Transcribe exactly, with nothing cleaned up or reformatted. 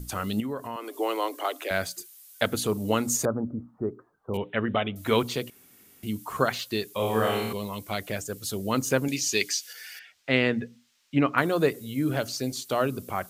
time, and you were on the Going Long podcast, episode one seventy-six. So everybody go check it. You crushed it over on Going Long podcast, episode one seventy-six. And, you know, I know that you have since started the podcast